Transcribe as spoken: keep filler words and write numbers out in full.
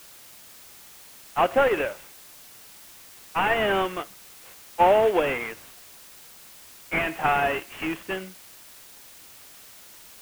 I'll tell you this. I am always anti-Houston